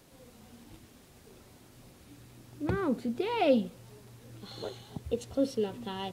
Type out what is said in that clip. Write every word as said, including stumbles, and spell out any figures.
No, today. It's close enough, Ty.